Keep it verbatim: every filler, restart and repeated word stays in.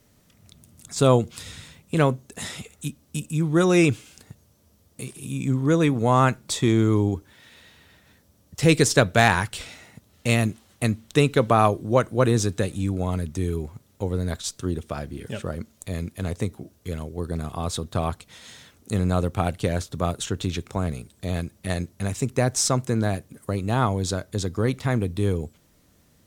So, you know, you, you really, you really want to take a step back and and think about what, what is it that you want to do over the next three to five years, yep. right? And and I think, you know, we're going to also talk in another podcast about strategic planning, and and and I think that's something that right now is a is a great time to do.